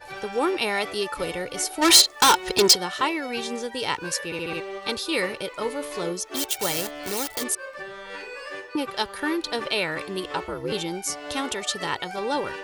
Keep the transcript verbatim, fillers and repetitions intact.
The warm air at the equator is forced up into the higher regions of the atmosphere, and here it overflows each way, north and south, a current of air in the upper regions counter to that of the lower.